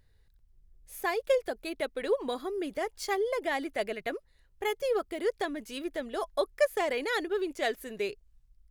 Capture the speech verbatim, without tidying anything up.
Cycle తొక్కేటప్పుడు మొహం మీద చల్ల గాలి తగలటం ప్రతి ఒక్కరూ తమ జీవితంలో ఒక్కసారైనా అనుభవించాల్సిందే.